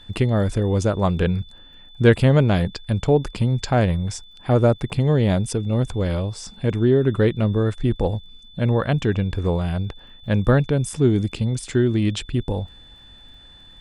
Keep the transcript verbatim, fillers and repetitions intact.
King Arthur was at London, there came a knight, and told the king tidings, how that the King Rience of North Wales had reared a great number of people, and were entered into the land, and burnt and slew the king's true liege people.